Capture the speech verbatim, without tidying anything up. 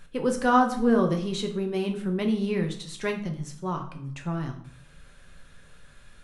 It was God's will that he should remain for many years to strengthen his flock in the trial.